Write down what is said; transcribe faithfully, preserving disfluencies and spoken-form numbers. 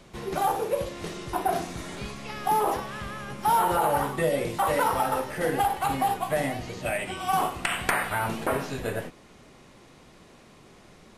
Another day saved by the Curtis Van Society. Um, this is the